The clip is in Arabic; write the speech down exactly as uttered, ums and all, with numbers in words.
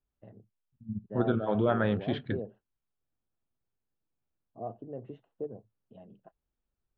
يعني المفروض ده الموضوع ما يعني يمشيش كده. الانسب. اه اكيد ما يمشيش كده يعني.